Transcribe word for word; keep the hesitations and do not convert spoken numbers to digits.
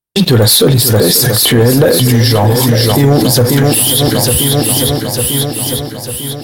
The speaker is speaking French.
de la seule espèce actuelle du genre Eosapius.